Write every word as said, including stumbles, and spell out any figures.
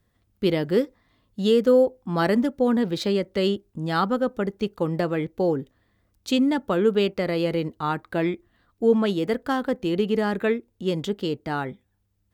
பிறகு, ஏதோ மறந்துபோன விஷயத்தை, ஞாபகப்படுத்திக் கொண்டவள் போல், சின்ன பழுவேட்டரையரின் ஆட்கள், உம்மை எதற்காகத் தேடுகிறார்கள் என்று கேட்டாள்.